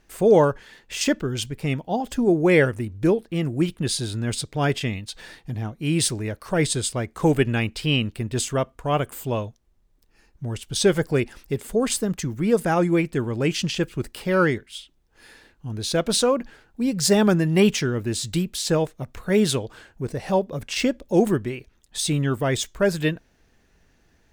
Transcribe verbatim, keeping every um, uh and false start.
Four, shippers became all too aware of the built-in weaknesses in their supply chains and how easily a crisis like COVID nineteen can disrupt product flow. More specifically, it forced them to reevaluate their relationships with carriers. On this episode, we examine the nature of this deep self-appraisal with the help of Chip Overby, Senior Vice President.